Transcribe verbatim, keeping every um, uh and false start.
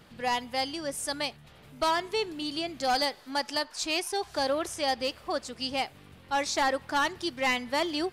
brand value इस समय बानवे मिलियन डॉलर मतलब छह सौ करोड़ से अधिक हो चुकी है और शाहरुख खान की ब्रांड वैल्यू